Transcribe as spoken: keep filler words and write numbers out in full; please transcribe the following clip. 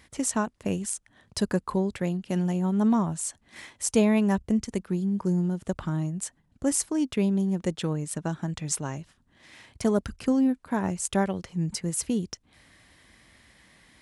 His hot face, took a cool drink, and lay on the moss, staring up into the green gloom of the pines, blissfully dreaming of the joys of a hunter's life, till a peculiar cry startled him to his feet.